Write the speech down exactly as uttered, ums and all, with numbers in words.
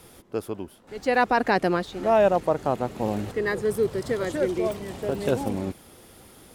de s-a dus. Deci era parcată mașina? Da, era parcată acolo. Când ați văzut-o, ce v-ați gândit? Ce să mă